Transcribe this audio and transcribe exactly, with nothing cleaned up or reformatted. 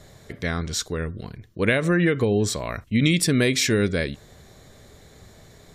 down to square one. Whatever your goals are, you need to make sure that